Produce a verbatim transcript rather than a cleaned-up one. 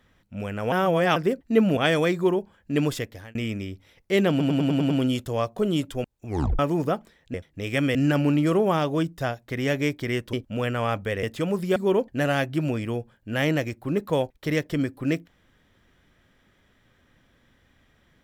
Mwena wao ya thĩ nĩ muoyo wa igũrũ nĩ mũceke hanini ĩna mũnyito wa kũnyitwo thutha nĩ igeme na mũniũrũ wa gũita kĩrĩa gĩkĩrĩtwo mwena wa mbere tio mũthia igũrũ na rangi mũirũ na ĩna gĩkunĩko kĩrĩa kĩmĩkunĩkĩte